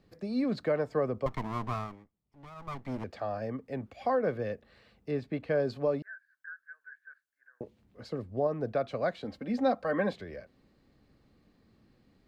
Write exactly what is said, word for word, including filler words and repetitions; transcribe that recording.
if the E U is going to throw the book at Orban, now might be the time. And part of it is because, well, yes, Geert Wilders just, you know, sort of won the Dutch elections, but he's not prime minister yet.